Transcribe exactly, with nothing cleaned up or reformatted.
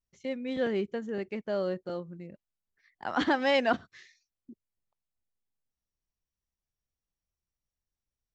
cien millas de distancia de qué estado de Estados Unidos? A más o menos.